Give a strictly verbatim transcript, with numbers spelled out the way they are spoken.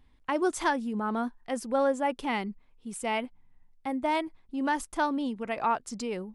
"I will tell you, Mamma, as well as I can," he said, "and then you must tell me what I ought to do."